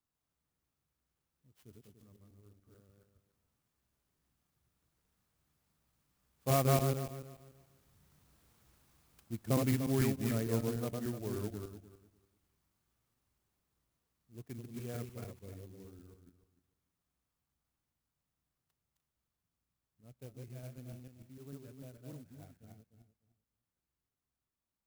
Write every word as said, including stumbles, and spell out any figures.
Let's just open up our word of prayer. Father, we come before you tonight, opening up your word, looking to be edified by your word. Not that we have any feeling that that won't happen,